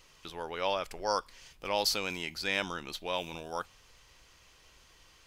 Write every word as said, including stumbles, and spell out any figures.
is where we all have to work, but also in the exam room as well when we're working.